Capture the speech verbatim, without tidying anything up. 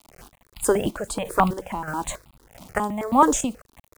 so that you cut it from the card. And then once you've